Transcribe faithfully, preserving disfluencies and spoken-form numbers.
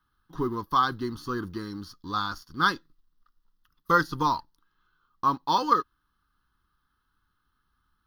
quick with a five-game slate of games last night. First of all, um, all our